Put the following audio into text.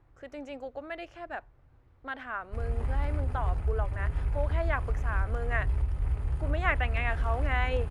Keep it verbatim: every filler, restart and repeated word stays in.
คือจริงๆกูก็ไม่ได้แค่แบบมาถามมึงเพื่อให้มึงตอบกูหรอกนะกูแค่อยากปรึกษามึงอ่ะกูไม่อยากแต่งงานกับเขาไง